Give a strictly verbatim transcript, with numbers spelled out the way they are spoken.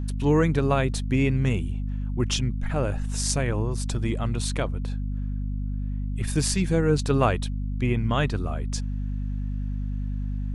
exploring delight be in me, which impelleth sails to the undiscovered. If the seafarer's delight be in my delight,